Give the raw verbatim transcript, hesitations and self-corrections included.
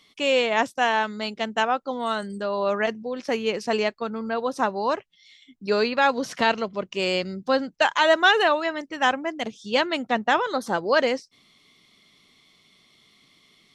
que hasta me encantaba como cuando Red Bull salía, salía con un nuevo sabor. Yo iba a buscarlo porque, pues, ta- además de obviamente darme energía, me encantaban los sabores.